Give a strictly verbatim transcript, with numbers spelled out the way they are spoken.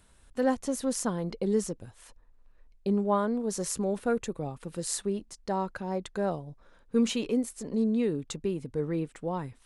The letters were signed Elizabeth. In one was a small photograph of a sweet, dark-eyed girl whom she instantly knew to be the bereaved wife.